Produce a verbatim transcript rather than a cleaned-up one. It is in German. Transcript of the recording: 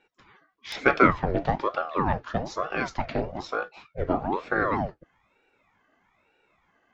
Später vermittelte dem jungen Prinzen erste Kenntnisse über Ölführung.